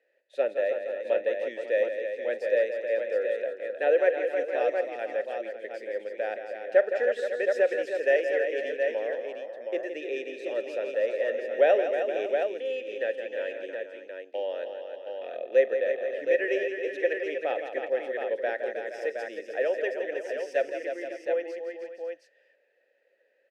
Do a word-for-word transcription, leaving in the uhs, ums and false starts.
Sunday, Monday, Tuesday, Wednesday, and Thursday. Now, there might be a few clouds sometime next week mixing in with that. Temperatures, mid seventies today, near eighty tomorrow, into the eighties on Sunday, and well into the eighties, nudging ninety on uh, Labor Day. Humidity, it's going to creep up. It's good points we're going to go back into the sixties. I don't think we're going to see seventy degree points.